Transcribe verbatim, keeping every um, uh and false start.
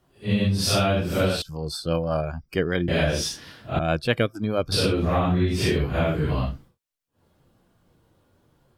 inside the festival. So uh, get ready, guys. Uh, check out the new episode of Ron Reed too. Have a good one.